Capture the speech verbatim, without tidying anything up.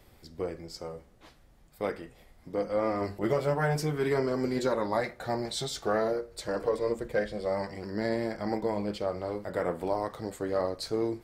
this button, so fuck it. But um, we're gonna jump right into the video, man. I'm gonna need y'all to like, comment, subscribe, turn post notifications on, and man, I'm gonna go and let y'all know I got a vlog coming for y'all too.